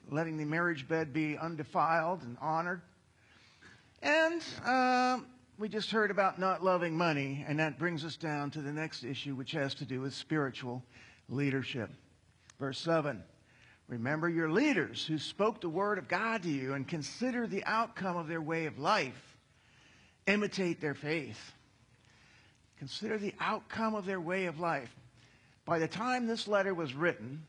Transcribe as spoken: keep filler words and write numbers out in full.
letting the marriage bed be undefiled and honored. And uh, we just heard about not loving money, and that brings us down to the next issue, which has to do with spiritual leadership. Verse seven, remember your leaders who spoke the word of God to you, and consider the outcome of their way of life. Imitate their faith. Consider the outcome of their way of life. By the time this letter was written,